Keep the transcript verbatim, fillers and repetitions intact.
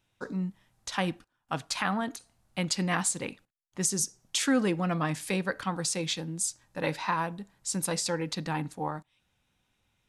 certain type of talent and tenacity. This is truly one of my favorite conversations that I've had since I started To Dine For.